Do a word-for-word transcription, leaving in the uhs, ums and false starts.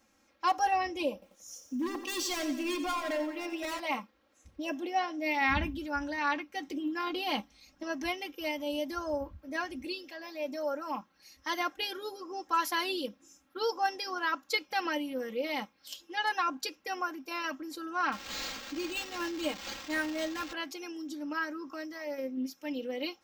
அப்புறம் வந்து ப்ளூகிஷன் திலீபாவோட உதவியால் எப்படியோ அந்த அடக்கிடுவாங்களே. அடக்கிறதுக்கு முன்னாடியே நம்ம பெண்ணுக்கு அதை ஏதோ அதாவது க்ரீன் கலரில் ஏதோ வரும், அது அப்படியே ரூகுக்கும் பாஸ் ஆகி ரூக் வந்து ஒரு அப்ஜெக்டாக மாறிடுவார். என்னடா நான் அப்ஜெக்டாக மாறிட்டேன் அப்படின்னு சொல்லுவான். திடீர்னு வந்து அங்கே எல்லாம் பிரச்சனையும் முடிஞ்சிடுமா, ரூக் வந்து மிஸ் பண்ணிடுவார்.